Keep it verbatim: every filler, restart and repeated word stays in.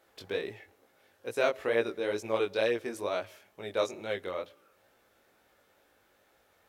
to be. It's our prayer that there is not a day of his life when he doesn't know God.